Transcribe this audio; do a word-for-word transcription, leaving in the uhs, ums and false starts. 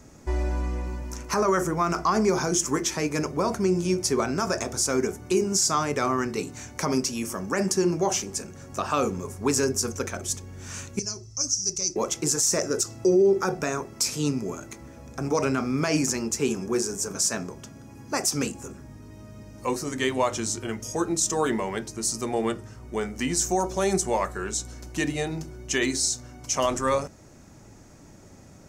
Hello everyone, I'm your host Rich Hagan, welcoming you to another episode of Inside R and D, coming to you from Renton, Washington, the home of Wizards of the Coast. You know, Oath of the Gatewatch is a set that's all about teamwork, and what an amazing team Wizards have assembled. Let's meet them. Oath of the Gatewatch is an important story moment. This is the moment when these four planeswalkers, Gideon, Jace, Chandra,